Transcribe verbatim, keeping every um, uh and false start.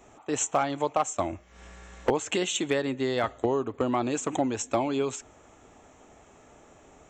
está em votação. Os que estiverem de acordo permaneçam como estão e os